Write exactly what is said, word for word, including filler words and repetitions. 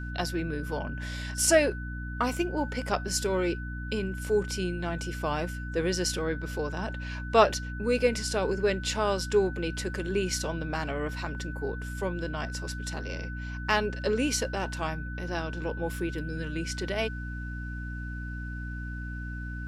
as we move on. So I think we'll pick up the story in fourteen ninety-five. There is a story before that, but we're going to start with when Charles Daubeny took a lease on the manor of Hampton Court from the Knights Hospitalier. And a lease at that time allowed a lot more freedom than a lease today.